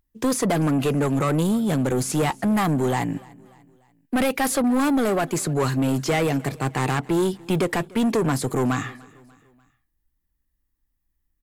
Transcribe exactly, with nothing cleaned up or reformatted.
itu sedang menggendong Roni yang berusia enam bulan. Mereka semua melewati sebuah meja yang tertata rapi di dekat pintu masuk rumah.